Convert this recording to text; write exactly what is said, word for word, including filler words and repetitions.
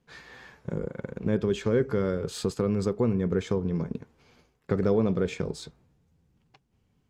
на этого человека со стороны закона не обращал внимания, когда он обращался.